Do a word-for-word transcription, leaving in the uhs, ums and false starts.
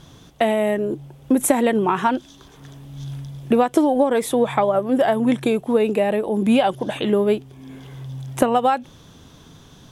mid sahlan maahan dhibaatada ugu horeyso waxa waa mid aan wiilkay ku weyn gaaray oo biyo aan ku dhax iloobay talabaad